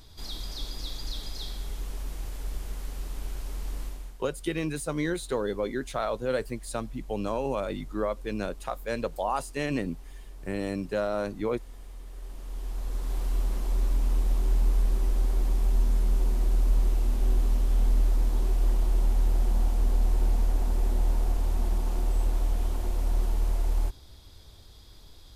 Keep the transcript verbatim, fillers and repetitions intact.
Let's get into some of your story about your childhood. I think some people know uh, you grew up in the tough end of Boston, and and uh, you always.